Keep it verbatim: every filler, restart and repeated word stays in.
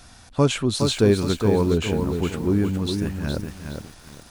Hush was the state of the coalition of which William was the head.